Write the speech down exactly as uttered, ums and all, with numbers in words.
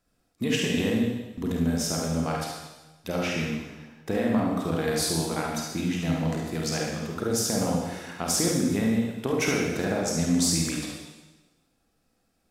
Dnešný deň budeme sa venovať ďalším témam, ktoré sú v rámci týždňa modlitiev za jednotu kresťanov, a siedmy deň, to, čo je teraz, nemusí byť.